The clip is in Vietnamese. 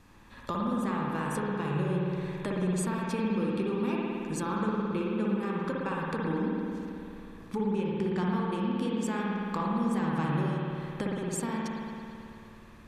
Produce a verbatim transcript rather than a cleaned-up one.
Có mưa rào và dông vài nơi, tầm nhìn xa trên mười ki lô mét, gió đông đến đông nam cấp ba, cấp bốn. Vùng biển từ Cà Mau đến Kiên Giang có mưa rào vài nơi, tầm nhìn xa